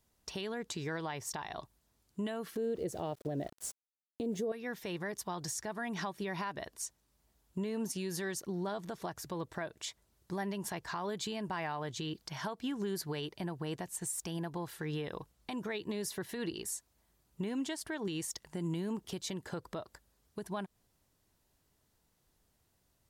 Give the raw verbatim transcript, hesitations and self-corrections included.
tailored to your lifestyle. No food is off limits. Enjoy your favorites while discovering healthier habits. Noom's users love the flexible approach, blending psychology and biology to help you lose weight in a way that's sustainable for you. And great news for foodies. Noom just released the Noom Kitchen Cookbook with one